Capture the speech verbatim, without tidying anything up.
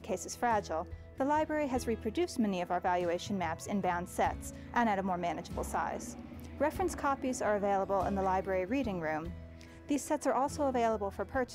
case is fragile, the library has reproduced many of our valuation maps in bound sets and at a more manageable size. Reference copies are available in the library reading room. These sets are also available for purchase